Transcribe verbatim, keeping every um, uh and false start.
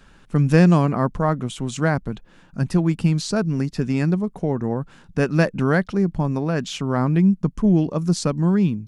From then on, our progress was rapid, until we came suddenly to the end of a corridor that let directly upon the ledge surrounding the pool of the submarine.